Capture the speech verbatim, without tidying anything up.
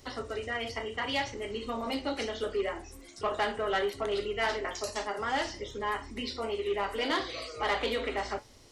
las autoridades sanitarias en el mismo momento que nos lo pidan. Por tanto, la disponibilidad de las Fuerzas Armadas es una disponibilidad plena para aquello que las